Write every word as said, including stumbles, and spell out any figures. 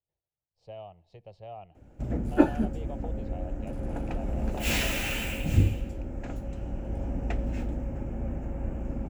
Se on, sitä se on. Täällä on viikon futisaiheet keskustelussa.